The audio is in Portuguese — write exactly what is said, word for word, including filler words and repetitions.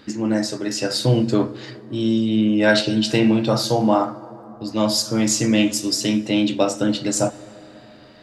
Né, sobre esse assunto, e acho que a gente tem muito a somar os nossos conhecimentos. Você entende bastante dessa